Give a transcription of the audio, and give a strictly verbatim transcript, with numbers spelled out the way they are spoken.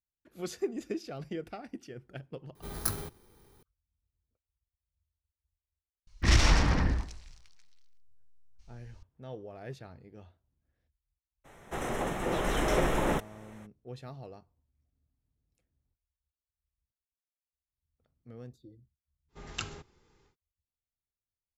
不是，你这想的也太简单了吧？哎呦，那我来想一个。嗯，我想好了，没问题。